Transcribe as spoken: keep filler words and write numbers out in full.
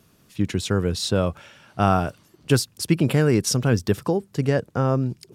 future service. So uh, just speaking candidly, it's sometimes difficult to get um,